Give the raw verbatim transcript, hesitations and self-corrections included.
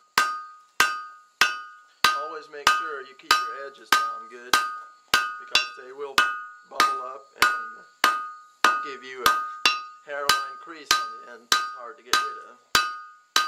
Always make sure you keep your edges down good, because they will bubble up and give you a hairline crease on the end. It's hard to get rid of.